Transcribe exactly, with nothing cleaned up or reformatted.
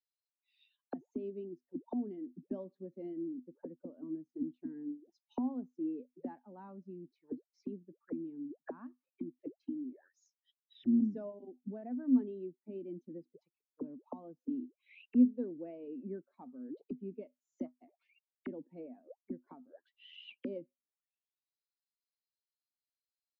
a savings component built within the critical illness insurance policy that allows you to receive the premium back in fifteen years. Mm. So whatever money you've paid into this particular policy, either way, you're covered. If you get sick, it'll pay out. You're covered. If